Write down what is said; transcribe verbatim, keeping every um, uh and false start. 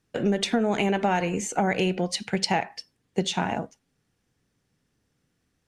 maternal antibodies are able to protect the child.